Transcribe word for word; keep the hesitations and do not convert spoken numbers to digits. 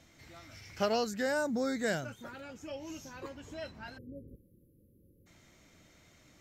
Tarozga ham, bo'yiga ham. Sariq shu, uni sariqni shu.